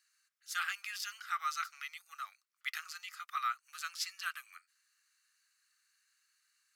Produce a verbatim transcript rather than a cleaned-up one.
जाहांगीरजों हाबा जाखांनायनि उनाव बिथांजोनि खाफाला मोजांसिन जादोंमोन।